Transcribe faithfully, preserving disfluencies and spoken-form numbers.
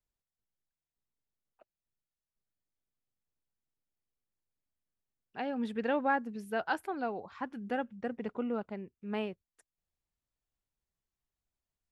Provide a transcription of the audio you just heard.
ايوه، مش بيضربوا بعض بالظبط، اصلا لو حد اتضرب الضرب ده كله كان مات.